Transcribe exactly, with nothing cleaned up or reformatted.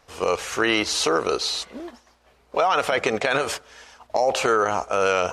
of free service. Yes. Well, and if I can kind of alter uh,